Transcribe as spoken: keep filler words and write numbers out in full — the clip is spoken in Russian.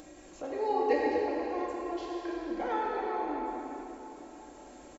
Салют, я хочу покататься на машинках.